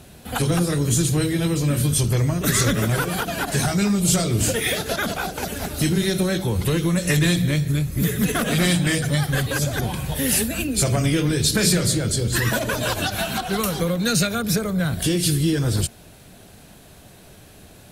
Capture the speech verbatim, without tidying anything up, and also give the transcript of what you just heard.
Και ο κάθε τραγουδιστής που έβγαινε έβαζε τον εαυτό του στο τέρμα, τέσσερα κανάλια, και χαμένο με τους άλλους. Και υπήρχε το έκο. Το έκο είναι, ε, ναι, ναι, ναι, ναι, ναι, ναι. Στα πανηγύρια που λέει, special, special, special. Λοιπόν, το Ρωμιάς αγάπησε Ρωμιά. Και έχει βγει ένας